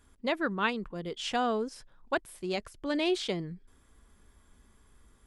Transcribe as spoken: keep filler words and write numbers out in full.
Never mind what it shows. What's the explanation?